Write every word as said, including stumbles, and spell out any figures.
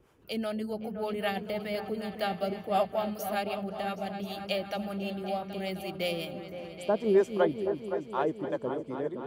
ino niguo kuburira ndebe kunyita mbaru kwa kwa Musalia Mudavadi eta munini wa president. Starting this Friday, I Peter Kariuki